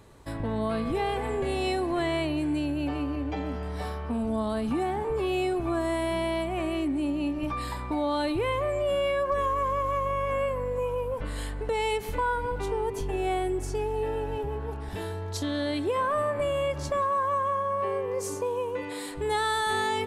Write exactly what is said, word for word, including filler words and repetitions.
我愿意为你，我愿意为你，我愿意为你被放逐天际。只要你真心，那爱